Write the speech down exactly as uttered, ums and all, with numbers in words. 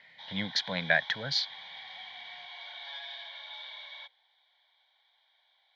Can you explain that to us?